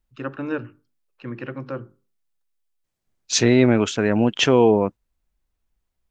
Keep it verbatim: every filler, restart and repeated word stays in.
quiere aprender, que me quiera contar. Sí, me gustaría mucho